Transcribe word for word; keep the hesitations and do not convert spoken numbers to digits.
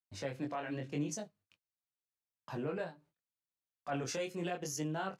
شايفني طالع من الكنيسة؟ قال له لا. قال له شايفني لابس زنار